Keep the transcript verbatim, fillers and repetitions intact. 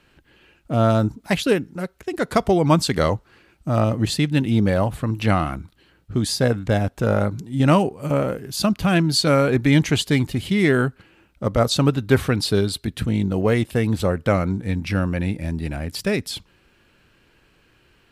Uh, actually, I think a couple of months ago, uh, received an email from John who said that, uh, you know, uh, sometimes uh, it'd be interesting to hear about some of the differences between the way things are done in Germany and the United States.